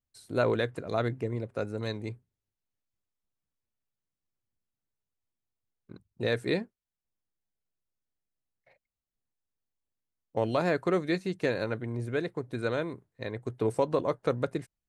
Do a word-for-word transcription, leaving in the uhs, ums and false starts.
لا، ولعبت الالعاب الجميله بتاعت زمان دي. لعب في ايه؟ والله كول اوف ديوتي كان انا بالنسبه لي كنت زمان يعني كنت بفضل اكتر باتل